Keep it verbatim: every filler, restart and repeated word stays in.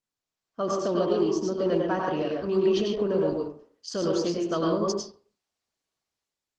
Els teuladins no tenen pàtria ni origen conegut. Són ocells del món.